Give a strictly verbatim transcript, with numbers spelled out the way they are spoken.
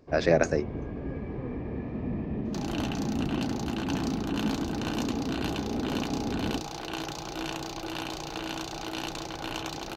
para llegar hasta ahí.